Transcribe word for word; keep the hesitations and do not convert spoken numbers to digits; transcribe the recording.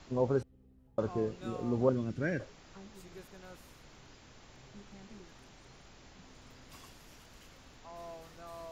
no ofrece para que lo, lo vuelvan a traer.